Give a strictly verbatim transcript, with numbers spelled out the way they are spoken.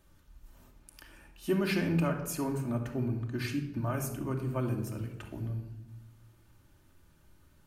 Chemische Interaktion von Atomen geschieht meist über die Valenzelektronen.